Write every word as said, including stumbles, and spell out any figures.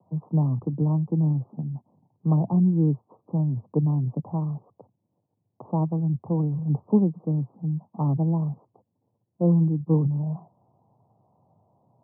Since now to blank inertion, my unused strength demands a task. Travel and toil and full exertion are the last, only boon.